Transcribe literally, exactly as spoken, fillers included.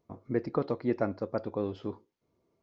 Betiko tokietan topatuko duzu.